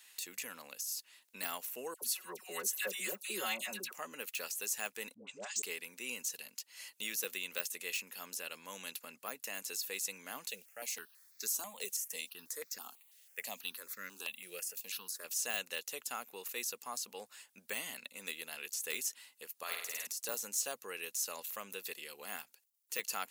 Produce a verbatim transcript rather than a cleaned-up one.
Two journalists. Now, Forbes reports that the F B I and the Department of Justice have been investigating the incident. News of the investigation comes at a moment when ByteDance is facing mounting pressure to sell its stake in TikTok. The company confirmed that U S officials have said that TikTok will face a possible ban in the United States if ByteDance doesn't separate itself from the video app. TikTok